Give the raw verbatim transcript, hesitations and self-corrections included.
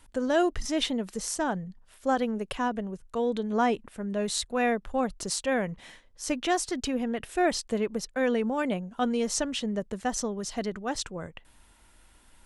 The low position of the sun, flooding the cabin with golden light from those square ports astern, suggested to him at first that it was early morning, on the assumption that the vessel was headed westward.